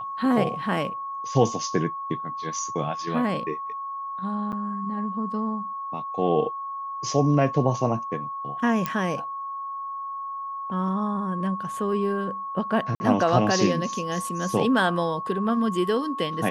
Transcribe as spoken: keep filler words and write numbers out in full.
はい、こはい、う、操作してるっていう感じがすごい味わえはい。て、ああ、なるほど。まあ、こう、そんなに飛ばさなくても、こはい、はい。ああ、なんかそういう、わか、う、た、なんかわかるような楽しいです。気がします。そう。今はもう車も自動運転ではいす